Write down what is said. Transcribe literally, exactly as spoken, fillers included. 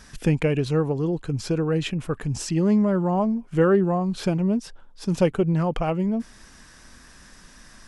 think I deserve a little consideration for concealing my wrong, very wrong sentiments, since I couldn't help having them?